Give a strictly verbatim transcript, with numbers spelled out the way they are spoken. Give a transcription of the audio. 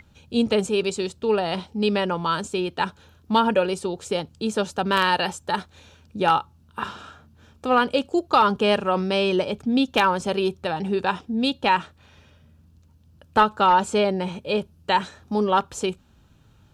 intensiivisyys tulee nimenomaan siitä mahdollisuuksien isosta määrästä ja tavallaan ei kukaan kerro meille, että mikä on se riittävän hyvä, mikä takaa sen, että mun lapsi